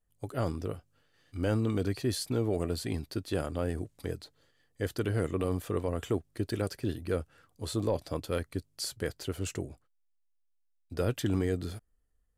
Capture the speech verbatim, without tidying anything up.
och andra, men med de kristne vågades intet gärna ihop med, efter det höll dem för att vara kloke till att kriga och soldathantverket bättre förstå. Därtill med